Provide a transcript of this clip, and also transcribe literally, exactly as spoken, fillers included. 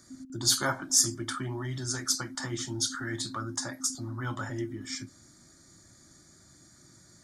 The discrepancy between readers' expectations created by the text and real behavior should